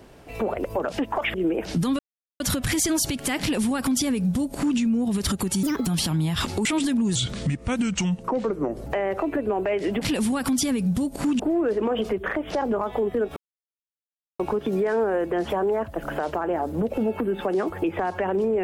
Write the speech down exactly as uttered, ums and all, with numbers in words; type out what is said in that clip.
pour elle. Voilà, c'est ce que je dis. Mais... Dans votre précédent spectacle, vous racontiez avec beaucoup d'humour votre quotidien d'infirmière au change de blouse. Mais pas de ton. Complètement. Euh, complètement. Ben, du coup, vous racontiez avec beaucoup. Du coup, euh, moi j'étais très fière de raconter notre quotidien euh, d'infirmière parce que ça a parlé à beaucoup beaucoup de soignants et ça a permis. Euh,